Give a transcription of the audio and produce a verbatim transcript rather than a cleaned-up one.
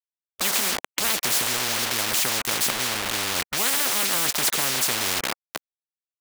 You can practice if you don't want to be on the show, because you want to be like, where on earth is Carmen Sandiego?